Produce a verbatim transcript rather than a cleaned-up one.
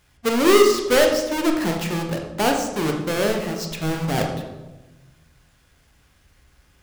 The news spreads through the country that thus the affair has turned out.